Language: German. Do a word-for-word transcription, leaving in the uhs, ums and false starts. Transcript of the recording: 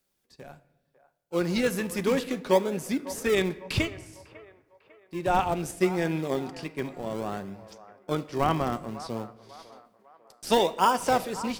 Und hier sind sie durchgekommen, siebzehn Kids, die da am Singen und Klick im Ohr waren. Und Drummer und so. So, Asaf ist nicht